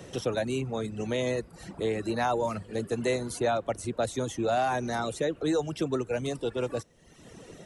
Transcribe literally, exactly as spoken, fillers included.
Los organismos, Innumet, eh, DINAGUA, bueno, la Intendencia, participación ciudadana, o sea, ha habido mucho involucramiento de todo lo que hace.